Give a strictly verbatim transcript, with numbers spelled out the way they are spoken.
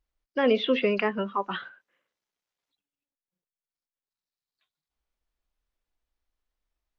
那你数学应该很好吧？